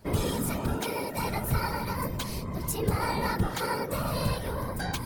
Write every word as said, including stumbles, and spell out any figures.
자꾸 그대란 사람 놓지 말라고 하네요.